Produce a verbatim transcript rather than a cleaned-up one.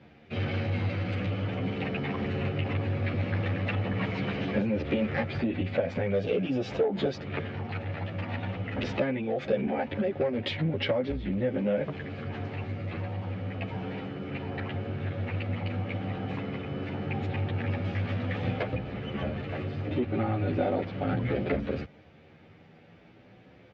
Hasn't this been absolutely fascinating? Those Eddies are still just standing off. They might make one or two more charges, you never know. Keep an eye on those adults behind your compass.